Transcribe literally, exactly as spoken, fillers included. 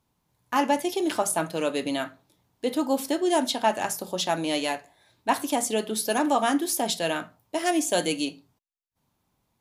البته که میخواستم تو را ببینم. به تو گفته بودم چقدر از تو خوشم میآید. وقتی کسی را دوست دارم واقعا دوستش دارم. به همین سادگی.